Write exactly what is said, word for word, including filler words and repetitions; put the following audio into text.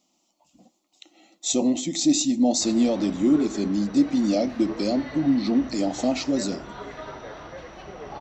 Seront successivement seigneurs des lieux les familles d'Épignac, de Pernes, Pouloujon et enfin Choiseul.